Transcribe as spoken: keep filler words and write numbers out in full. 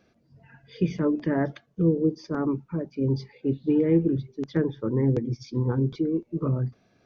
He thought that, with some patience, he'd be able to transform everything into gold.